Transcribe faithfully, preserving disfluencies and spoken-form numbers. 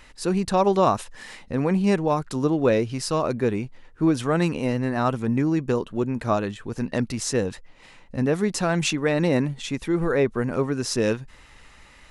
So he toddled off, and when he had walked a little way he saw a goody, who was running in and out of a newly built wooden cottage with an empty sieve, and every time she ran in she threw her apron over the sieve,